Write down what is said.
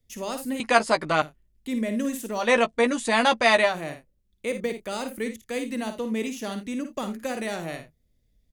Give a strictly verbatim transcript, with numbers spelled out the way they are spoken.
ਵਿਸ਼ਵਾਸ ਨਹੀਂ ਕਰ ਸਕਦਾ ਕਿ ਮੈਨੂੰ ਇਸ ਰੌਲੇ ਰੱਪੇ ਨੂੰ ਸਹਿਣਾ ਪੈ ਰਿਹਾ ਹੈ! ਇਹ ਬੇਕਾਰ ਫਰਿੱਜ ਕਈ ਦਿਨਾਂ ਤੋਂ ਮੇਰੀ ਸ਼ਾਂਤੀ ਨੂੰ ਭੰਗ ਕਰ ਰਿਹਾ ਹੈ।